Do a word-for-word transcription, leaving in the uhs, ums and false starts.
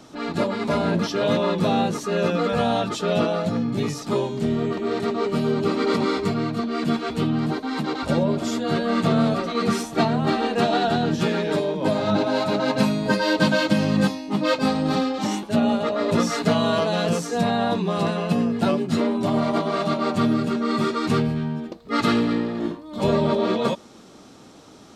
Domaćova se vraća niz svog. Oče mati stara žeova, stao stara sama tam doma.